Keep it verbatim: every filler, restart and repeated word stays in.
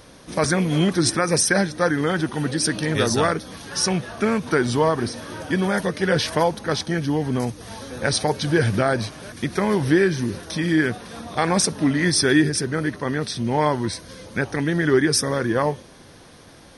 fazendo muitas estradas, a Serra de Tarilândia, como eu disse aqui ainda Exato. Agora, são tantas obras, e não é com aquele asfalto casquinha de ovo, não, é asfalto de verdade. Então eu vejo que a nossa polícia aí recebendo equipamentos novos, né, também melhoria salarial,